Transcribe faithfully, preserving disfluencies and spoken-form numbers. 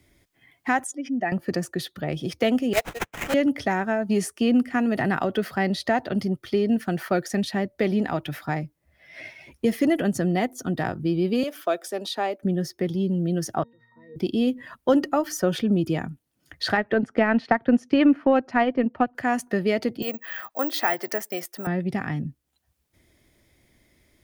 Herzlichen Dank für das Gespräch. Ich denke, jetzt ist vielen klarer, wie es gehen kann mit einer autofreien Stadt und den Plänen von Volksentscheid Berlin autofrei. Ihr findet uns im Netz unter w w w punkt volksentscheid Berlin autofrei punkt de und auf Social Media. Schreibt uns gern, schlagt uns Themen vor, teilt den Podcast, bewertet ihn und schaltet das nächste Mal wieder ein.